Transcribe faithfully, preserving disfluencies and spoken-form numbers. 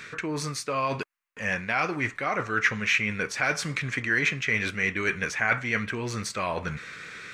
tools installed. And now that we've got a virtual machine that's had some configuration changes made to it and it's had V M tools installed and